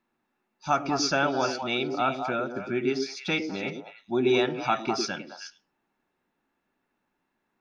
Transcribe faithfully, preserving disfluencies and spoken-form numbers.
Hutchinson was named after the British statesman William Hutchinson.